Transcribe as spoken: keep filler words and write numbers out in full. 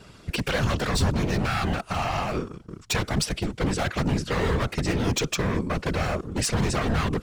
taký prehľad rozhodne nemám a čerpám z takých úplne základných zdrojov a keď je niečo, čo ma teda vyslovene zaujíma, alebo